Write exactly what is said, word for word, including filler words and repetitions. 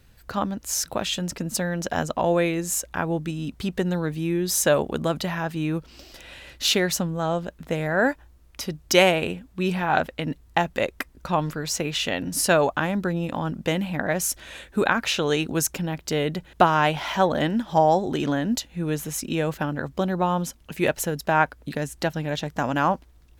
comments, questions, concerns. As always, I will be peeping the reviews, so would love to have you share some love there. Today, we have an epic conversation. So I am bringing on Ben Harris, who actually was connected by Helen Hall Leland, who is the C E O founder of Blender Bombs. A few episodes back, you guys definitely got to check that one out.